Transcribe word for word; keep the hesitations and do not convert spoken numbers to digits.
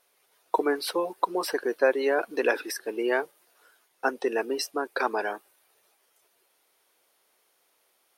Comenzó como secretaria de la Fiscalía ante la misma Cámara.